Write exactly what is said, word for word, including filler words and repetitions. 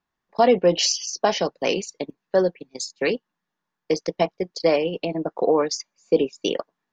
Potty Bridge's special place in Philippine history is depicted today in Bacoor's city seal.